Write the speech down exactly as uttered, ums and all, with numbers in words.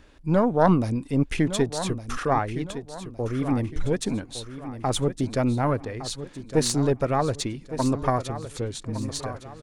No one then imputed to pride or even impertinence, as would be done nowadays, this liberality on the part of the first minister.